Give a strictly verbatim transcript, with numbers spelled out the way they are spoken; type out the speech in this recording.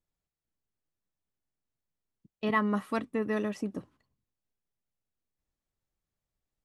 Eran más fuertes de olorcito.